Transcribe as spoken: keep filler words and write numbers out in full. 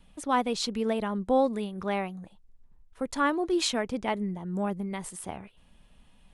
is why they should be laid on boldly and glaringly, for time will be sure to deaden them more than necessary.